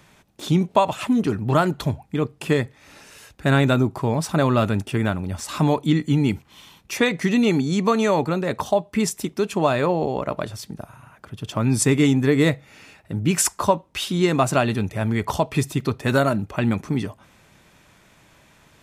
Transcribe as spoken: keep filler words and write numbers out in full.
김밥 한 줄, 물 한 통 이렇게 배낭에다 넣고 산에 올라가던 기억이 나는군요. 삼오일이 님. 최규주님 이 번이요. 그런데 커피 스틱도 좋아요. 라고 하셨습니다. 그렇죠. 전 세계인들에게 믹스커피의 맛을 알려준 대한민국의 커피 스틱도 대단한 발명품이죠.